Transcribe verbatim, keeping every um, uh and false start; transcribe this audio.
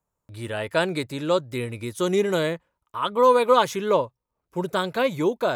गिरायकान घेतिल्लो देणगेचो निर्णय आगळोवेगळो आशिल्लो, पूण तांकां येवकार.